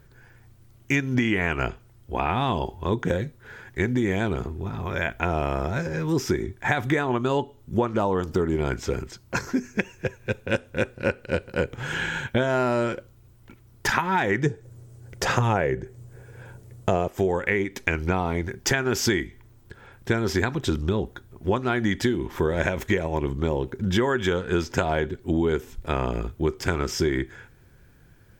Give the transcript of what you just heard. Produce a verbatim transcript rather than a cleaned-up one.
Indiana. Wow. Okay. Indiana. Wow. Uh, we'll see. Half gallon of milk, one dollar and thirty-nine cents. uh, tied, tied uh, for eight and nine. Tennessee. Tennessee. How much is milk? one ninety-two for a half gallon of milk. Georgia is tied with uh, with Tennessee.